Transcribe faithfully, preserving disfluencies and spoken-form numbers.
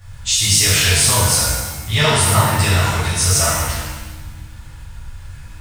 Висевшее солнце, я узнал, где находится замок.